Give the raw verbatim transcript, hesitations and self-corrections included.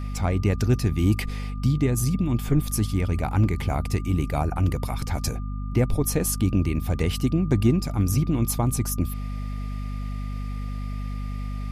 Der dritte Weg, die der siebenundfünfzigjährige Angeklagte illegal angebracht hatte. Der Prozess gegen den Verdächtigen beginnt am siebenundzwanzigsten